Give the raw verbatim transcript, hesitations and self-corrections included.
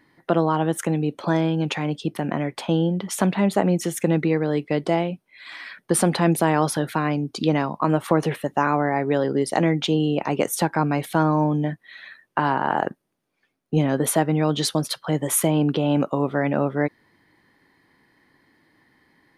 but a lot of it's gonna be playing and trying to keep them entertained. Sometimes that means it's gonna be a really good day, but sometimes I also find, you know, on the fourth or fifth hour, I really lose energy. I get stuck on my phone. Uh, you know, the seven-year-old just wants to play the same game over and over.